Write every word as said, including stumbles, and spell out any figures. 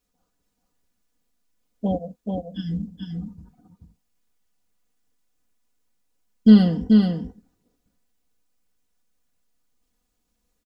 어, 어, 음, 음, 음, 음.